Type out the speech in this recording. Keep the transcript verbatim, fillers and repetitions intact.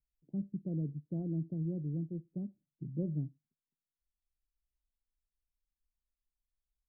Principal habitat, l'intérieur des intestins des bovins.